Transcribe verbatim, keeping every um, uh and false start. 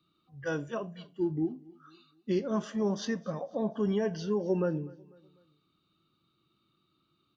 da Verbitobo et influencé par Antoniazzo Romano.